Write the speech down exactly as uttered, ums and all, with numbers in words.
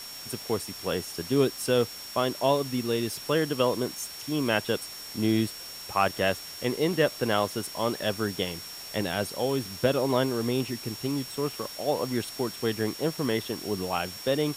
it's of course the place to do it. So find all of the latest player developments, team matchups, news, podcasts, and in-depth analysis on every game. And as always, BetOnline remains your continued source for all of your sports wagering information with live betting,